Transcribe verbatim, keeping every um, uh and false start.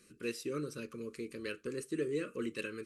presión, o sea, como que cambiar todo el estilo de vida o literalmente